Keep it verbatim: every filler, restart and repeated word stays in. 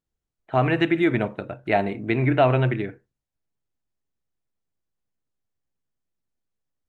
Tahmin edebiliyor bir noktada. Yani benim gibi davranabiliyor.